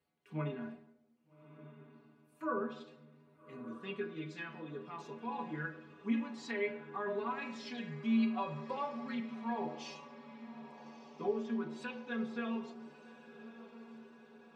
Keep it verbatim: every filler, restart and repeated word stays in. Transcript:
twenty-nine. First, and we think of the example of the Apostle Paul here, we would say our lives should be above reproach. Those who would set themselves